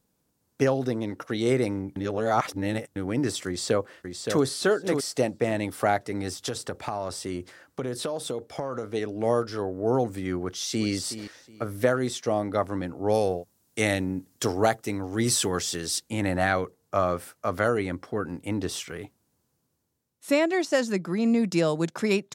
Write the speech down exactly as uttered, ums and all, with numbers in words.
building and creating new industries. So, so to a certain so extent, banning fracking is just a policy, but it's also part of a larger worldview which sees a very strong government role in directing resources in and out of a very important industry. Sanders says the Green New Deal would create